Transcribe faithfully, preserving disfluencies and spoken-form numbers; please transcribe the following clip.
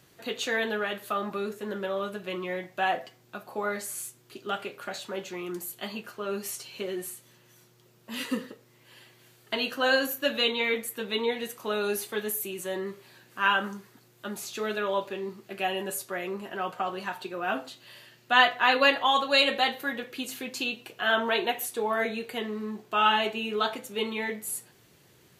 Picture in the red phone booth in the middle of the vineyard, but of course Pete Luckett crushed my dreams, and he closed his and he closed the vineyards. The vineyard is closed for the season. Um, I'm sure they'll open again in the spring, and I'll probably have to go out. But I went all the way to Bedford to Pete's Frutique. Um, right next door you can buy the Luckett's Vineyards.